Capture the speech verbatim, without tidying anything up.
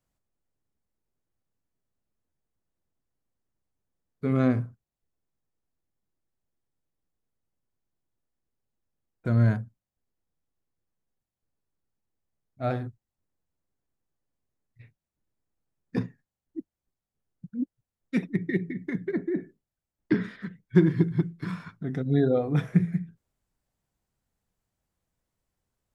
تمام. تمام. ايوه. جميلة والله.